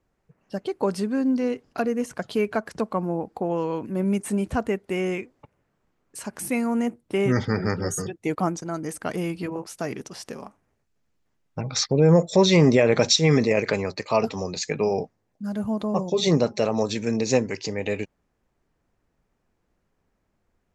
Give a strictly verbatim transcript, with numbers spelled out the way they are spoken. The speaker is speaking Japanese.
じゃあ結構自分で、あれですか、計画とかも、こう、綿密に立てて、作戦を練ってうんふんふんふんふん。営業するっていう感じなんですか、営業スタイルとしては。なんかそれも個人でやるかチームでやるかによって変わるあ、と思うんですけど、なるほまあ、個ど。人だったらもう自分で全部決めれる。